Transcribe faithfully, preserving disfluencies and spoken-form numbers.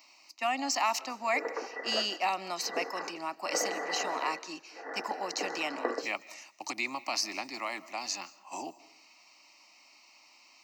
Join us after work y um, nos va a continuar con la celebración aquí de ocho de la noche. Yeah. Poco día más adelante, Royal Plaza. Oh.